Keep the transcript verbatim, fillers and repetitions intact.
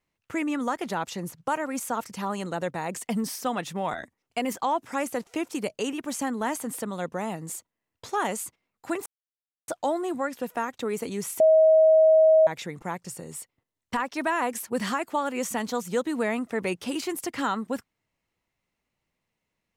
premium luggage options, buttery soft Italian leather bags, and so much more. And is all priced at fifty to eighty percent less than similar brands. Plus, Quince only works with factories that use manufacturing practices. Pack your bags with high-quality essentials you'll be wearing for vacations to come with